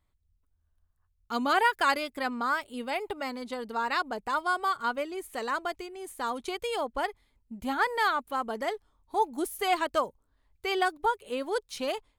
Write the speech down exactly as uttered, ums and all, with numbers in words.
અમારા કાર્યક્રમમાં event manager દ્વારા બતાવવામાં આવેલી સલામતીની સાવચેતીઓ પર ધ્યાન ન આપવા બદલ હું ગુસ્સે હતો. તે લગભગ એવું જ છે